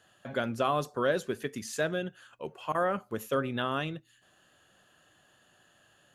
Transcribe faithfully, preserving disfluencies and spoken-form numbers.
Gonzalez Perez with fifty-seven. Opara with thirty-nine.